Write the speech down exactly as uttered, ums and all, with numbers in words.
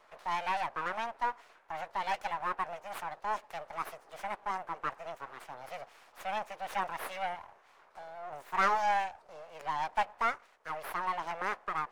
proyecto de ley al Parlamento, proyecto de ley que nos va a permitir sobre todo que entre las instituciones puedan compartir información. Es decir, si una institución recibe eh, un fraude y, y lo detecta, avisarle a los demás para